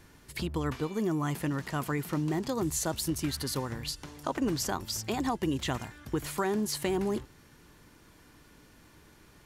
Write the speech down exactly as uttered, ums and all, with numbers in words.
People are building a life in recovery from mental and substance use disorders, helping themselves and helping each other with friends, family,